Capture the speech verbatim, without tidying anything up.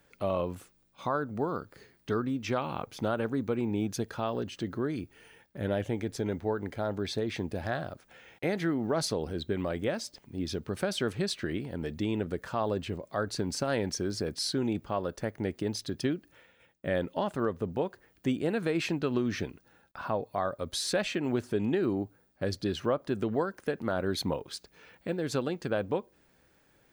of hard work, dirty jobs. Not everybody needs a college degree. And I think it's an important conversation to have. Andrew Russell has been my guest. He's a professor of history and the dean of the College of Arts and Sciences at SUNY Polytechnic Institute and author of the book, The Innovation Delusion, How Our Obsession with the New Has Disrupted the Work That Matters Most. And there's a link to that book